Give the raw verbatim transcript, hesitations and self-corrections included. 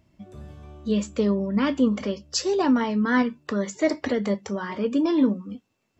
Este una dintre cele mai mari păsări prădătoare din lume.